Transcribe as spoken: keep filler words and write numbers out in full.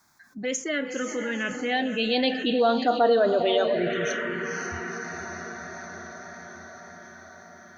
Beste artropodoen artean, gehienek hiru hanka pare baino gehiago dituzte.